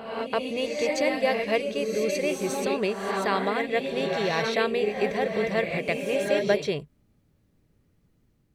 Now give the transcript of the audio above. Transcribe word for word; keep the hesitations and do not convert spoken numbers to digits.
अपने किचन या घर के दूसरे हिस्सों में सामान रखने की आशा में इधर उधर भटकने से बचें।